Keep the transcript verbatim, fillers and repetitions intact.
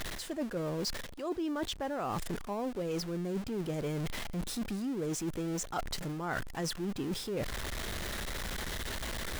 As for the girls, you'll be much better off in all ways when they do get in, and keep you lazy things up to the mark, as we do here."